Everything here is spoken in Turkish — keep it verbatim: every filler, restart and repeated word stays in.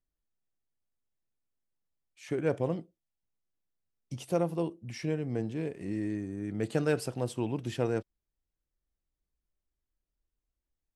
Şöyle yapalım. İki tarafı da düşünelim bence. Ee, mekanda yapsak nasıl olur? Dışarıda yap.